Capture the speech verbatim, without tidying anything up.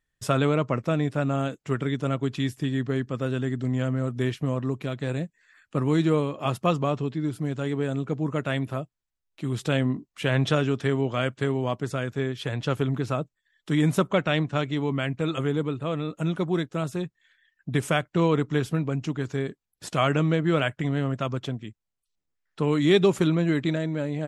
سالے وغیرہ پڑھتا نہیں تھا، نہ ٹویٹر کی طرح کوئی چیز تھی کہ بھائی پتہ چلے کہ دنیا میں اور دیش میں اور لوگ کیا کہہ رہے ہیں، پر وہی جو آس پاس بات ہوتی تھی اس میں یہ تھا کہ بھائی انل کپور کا ٹائم تھا کہ اس ٹائم شہنشاہ جو تھے وہ غائب تھے، وہ واپس آئے تھے شہنشاہ فلم کے ساتھ، تو ان سب کا ٹائم تھا کہ وہ مینٹل اویلیبل تھا، اور انل کپور ایک طرح سے ڈیفیکٹو ریپلیسمنٹ بن چکے تھے اسٹارڈم میں بھی اور ایکٹنگ میں امیتابھ بچن کی. تو یہ دو فلمیں جو ایٹی نائن میں آئی ہیں